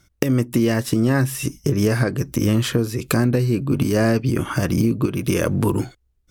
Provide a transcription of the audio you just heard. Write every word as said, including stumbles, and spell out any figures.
Emiti ya kinyaatsi eri ahagati y'enshozi kandi ahaiguru yaabyo hariyo eiguru rya buru.